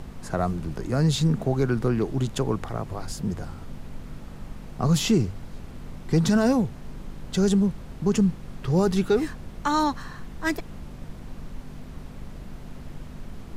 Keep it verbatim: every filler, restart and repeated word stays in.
사람들도 연신 고개를 돌려 우리 쪽을 바라보았습니다. 아가씨, 괜찮아요? 제가 좀 뭐 뭐 좀 도와드릴까요? 아, 아니